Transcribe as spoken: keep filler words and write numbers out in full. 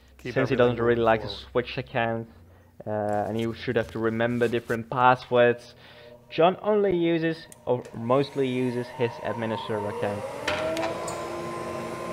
Keep since he doesn't really like forward. to switch accounts, uh, and you should have to remember different passwords, John only uses, or mostly uses, his administrator account.